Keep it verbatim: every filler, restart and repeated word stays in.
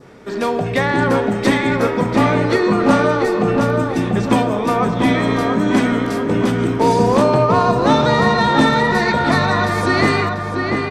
There's no guarantee that the one you love is gonna love you.